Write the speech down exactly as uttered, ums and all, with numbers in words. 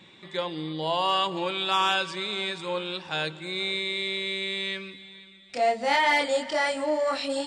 الله العزيز الحكيم. كذلك يوحي